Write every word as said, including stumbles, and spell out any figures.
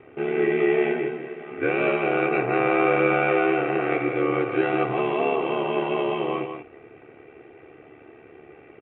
در هر دو جهان